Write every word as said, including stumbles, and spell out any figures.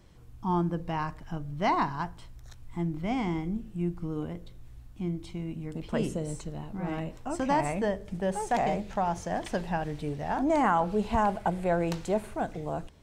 on the back of that, and then you glue it into your you piece. Place it into that, right? right. Okay. So that's the, the okay. second process of how to do that. Now we have a very different look.